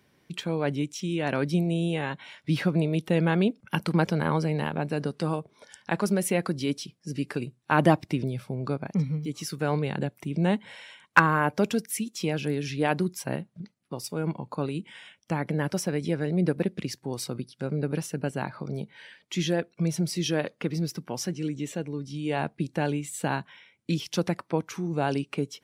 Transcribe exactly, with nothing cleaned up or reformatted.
a detí a rodiny a výchovnými témami. A tu ma to naozaj navádza do toho, ako sme si ako deti zvykli adaptívne fungovať. Mm-hmm. Deti sú veľmi adaptívne a to, čo cítia, že je žiaduce vo svojom okolí, tak na to sa vedia veľmi dobre prispôsobiť, veľmi dobre seba záchovne. Čiže myslím si, že keby sme tu posadili desať ľudí a pýtali sa ich, čo tak počúvali, keď